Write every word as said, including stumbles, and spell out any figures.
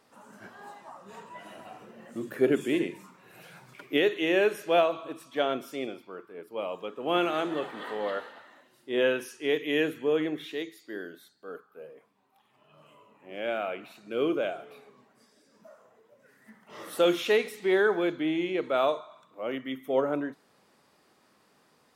Who could it be? It is, well, it's John Cena's birthday as well, but the one I'm looking for is, it is William Shakespeare's birthday. Yeah, you should know that. So Shakespeare would be about, well, he'd be four hundred